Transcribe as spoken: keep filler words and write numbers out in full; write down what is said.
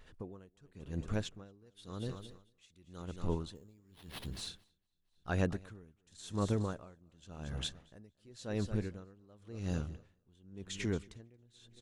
but when I took it and pressed my lips on it, she did not oppose any resistance. I had the courage to smother my ardent desires, and the kiss I imprinted on her lovely hand was a mixture of tenderness